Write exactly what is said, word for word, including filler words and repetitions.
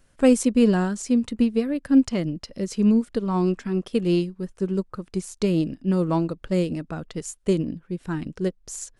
Fray Sibylla seemed to be very content as he moved along tranquilly with the look of disdain no longer playing about his thin, refined lips.